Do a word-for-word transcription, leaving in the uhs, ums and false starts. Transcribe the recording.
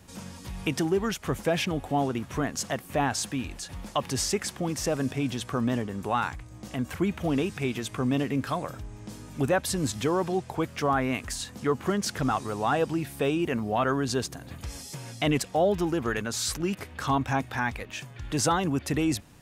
It delivers professional quality prints at fast speeds, up to six point seven pages per minute in black and three point eight pages per minute in color. With Epson's durable, quick-dry inks, your prints come out reliably fade and water-resistant. And it's all delivered in a sleek, compact package, designed with today's